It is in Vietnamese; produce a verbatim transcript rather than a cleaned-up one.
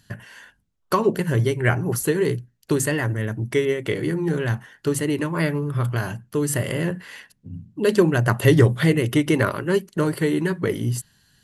có một cái thời gian rảnh một xíu thì tôi sẽ làm này làm kia, kiểu giống như là tôi sẽ đi nấu ăn, hoặc là tôi sẽ nói chung là tập thể dục hay này kia kia nọ, nó đôi khi nó bị